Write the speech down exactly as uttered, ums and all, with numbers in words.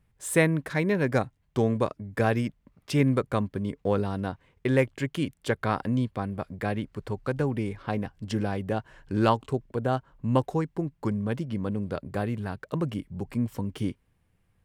ꯁꯦꯟ ꯈꯥꯏꯅꯔꯒ ꯇꯣꯡꯕ ꯒꯥꯔꯤ ꯆꯦꯟꯕ ꯀꯝꯄꯅꯤ ꯑꯣꯂꯥꯅ ꯏꯂꯦꯛꯇ꯭ꯔꯤꯛꯀꯤ ꯆꯀꯥ ꯑꯅꯤ ꯄꯥꯟꯕ ꯒꯥꯔꯤ ꯄꯨꯊꯣꯛꯀꯗꯧꯔꯦ ꯍꯥꯏꯅ ꯖꯨꯂꯥꯏꯗ ꯂꯥꯎꯊꯣꯛꯄꯗ ꯃꯈꯣꯏ ꯄꯨꯡ ꯀꯨꯟꯃꯔꯤꯒꯤ ꯃꯅꯨꯡꯗ ꯒꯥꯔꯤ ꯂꯥꯈ ꯑꯃꯒꯤ ꯕꯨꯀꯤꯡ ꯐꯪꯈꯤ꯫